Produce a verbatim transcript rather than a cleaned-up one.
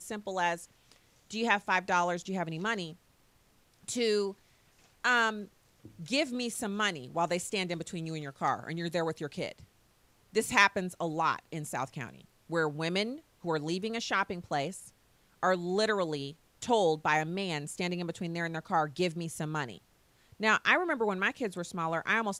simple as, do you have five dollars? Do you have any money? To um, give me some money while they stand in between you and your car and you're there with your kid. This happens a lot in South County, where women who are leaving a shopping place are literally told by a man standing in between there and their car, give me some money. Now, I remember when my kids were smaller, I almost